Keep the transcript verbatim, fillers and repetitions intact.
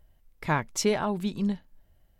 Karakterafvigende